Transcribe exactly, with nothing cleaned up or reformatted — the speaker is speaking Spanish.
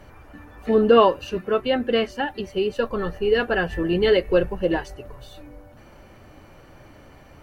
Fundó su propia empresa y se hizo conocida para su línea de cuerpos elásticos.